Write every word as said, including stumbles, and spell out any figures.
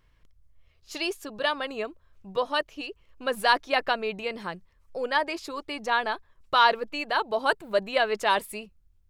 ਸ਼੍ਰੀ ਸੁਬਰਾਮਣੀਅਮ ਬਹੁਤ ਹੀ ਮਜ਼ਾਕੀਆ ਕਾਮੇਡੀਅਨ ਹਨ। ਉਨ੍ਹਾਂ ਦੇ ਸ਼ੋਅ 'ਤੇ ਜਾਣਾ ਪਾਰਵਤੀ ਦਾ ਬਹੁਤ ਵਧੀਆ ਵਿਚਾਰ ਸੀ।